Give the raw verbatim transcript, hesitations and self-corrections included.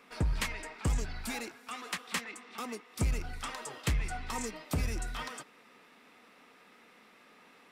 I'ma get it. I'ma get it. I'ma get it. I'ma get it. I'ma get it.